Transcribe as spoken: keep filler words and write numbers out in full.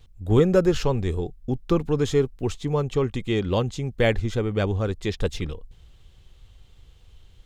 গোয়েন্দাদের সন্দেহ, উত্তরপ্রদেশের পশ্চিমাঞ্চলটিকে লঞ্চিং প্যাড হিসেবে ব্যবহারের চেষ্টা ছিল